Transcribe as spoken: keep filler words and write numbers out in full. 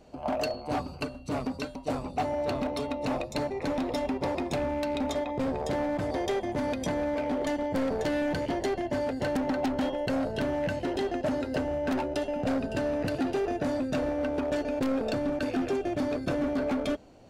Good job, good job, good job, good job, good job, good job.